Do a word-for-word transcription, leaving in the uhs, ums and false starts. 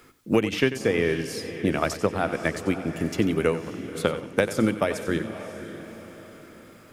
What he should say is, you know, I still have it next week and continue it over. So that's some advice for you.